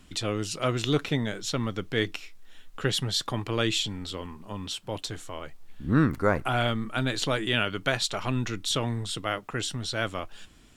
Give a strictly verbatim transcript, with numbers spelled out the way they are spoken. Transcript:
I was I was looking at some of the big Christmas compilations on, on Spotify. Mm, great. Um, and it's like, you know, the best one hundred songs about Christmas ever.